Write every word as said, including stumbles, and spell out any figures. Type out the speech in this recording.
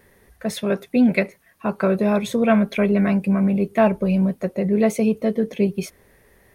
Kasvavad pinged hakkavad üha suuremat rolli mängima militaarpõhimõtetel üles ehitatud riigis.